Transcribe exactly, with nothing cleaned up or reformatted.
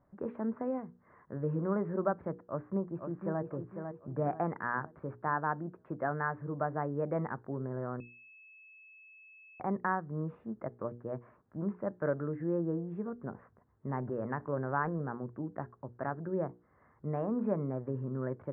Těšem se je. Vyhnuli zhruba před osmi tisíci lety. D N A přestává být čitelná zhruba za jeden a půl milionu. D N A v nižší teplotě, tím se prodlužuje její životnost. Naděje na klonování mamutů tak opravdu je. Nejenže nevyhynuli před